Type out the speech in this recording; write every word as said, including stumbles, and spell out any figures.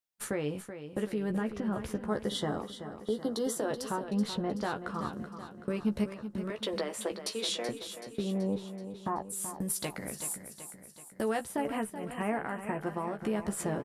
free, but if you would like to help support the show, you can do so at talking schmidt dot com, where you can pick up merchandise like t-shirts, beanies, hats, and stickers. The website has an entire archive of all of the episodes,